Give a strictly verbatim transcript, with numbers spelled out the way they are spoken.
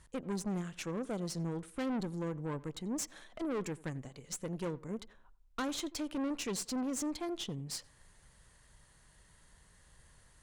It was natural that as an old friend of Lord Warburton's, an older friend, that is, than Gilbert, I should take an interest in his intentions.